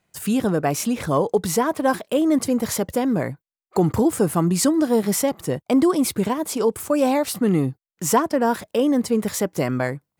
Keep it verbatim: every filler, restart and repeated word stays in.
Dat vieren we bij Sligo op zaterdag eenentwintig september. Kom proeven van bijzondere recepten en doe inspiratie op voor je herfstmenu. Zaterdag eenentwintig september.